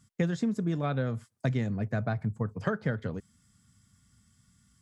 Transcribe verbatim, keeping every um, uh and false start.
Because there seems to be a lot of, again, like that back and forth with her character.